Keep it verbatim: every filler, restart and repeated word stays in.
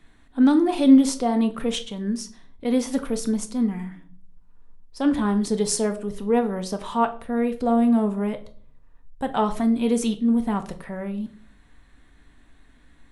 Among the Hindustani Christians, it is the Christmas dinner. Sometimes it is served with rivers of hot curry flowing over it, but often it is eaten without the curry.